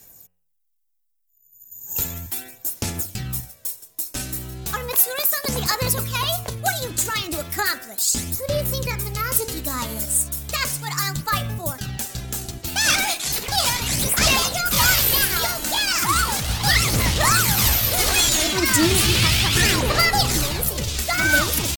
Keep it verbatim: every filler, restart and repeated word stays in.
Are Mitsuru-san and the others okay? What are you trying to accomplish? Who do you think that Minazuki guy is? That's what I'll fight for! Oh,